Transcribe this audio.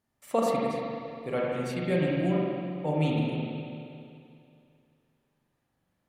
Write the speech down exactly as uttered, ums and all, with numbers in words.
Fósiles, pero al principio ningún homínido.